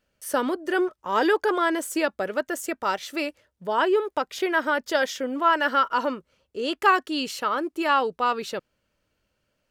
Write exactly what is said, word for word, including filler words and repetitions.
समुद्रम् आलोकमानस्य पर्वतस्य पार्श्वे वायुं पक्षिणः च शृण्वानः अहम् एकाकी शान्त्या उपाविशम्।